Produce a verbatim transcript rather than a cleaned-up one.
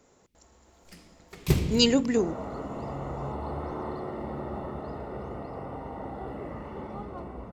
Не люблю